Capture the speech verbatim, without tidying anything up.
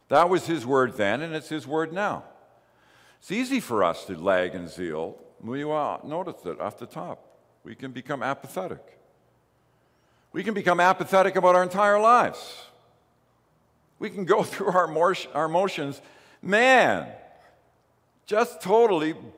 That was his word then, and it's his word now. It's easy for us to lag in zeal. We well, notice it off the top. We can become apathetic. We can become apathetic about our entire lives. We can go through our, our motions, man, just totally